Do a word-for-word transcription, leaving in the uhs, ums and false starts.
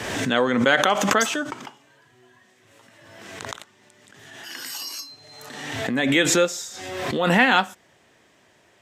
Now we're going to back off the pressure. And that gives us one half